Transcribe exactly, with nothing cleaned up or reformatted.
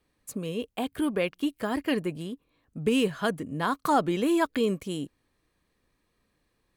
اس میں ایکروبیٹ کی کارکردگی بے حد ناقابل یقین تھی۔